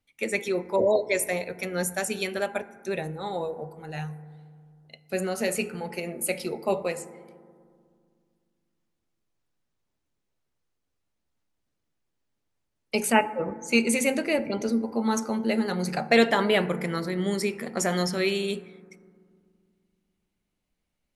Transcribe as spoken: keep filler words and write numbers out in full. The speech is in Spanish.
que se equivocó o que, está- o que no está siguiendo la partitura, ¿no? O, o como la, pues no sé, sí, como que se equivocó, pues. Exacto. Sí, sí siento que de pronto es un poco más complejo en la música, pero también porque no soy música, o sea, no soy